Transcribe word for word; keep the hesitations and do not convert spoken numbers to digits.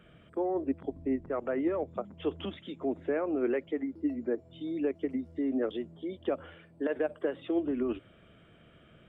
des propriétaires bailleurs, enfin, sur tout ce qui concerne la qualité du bâti, la qualité énergétique, l'adaptation des logements.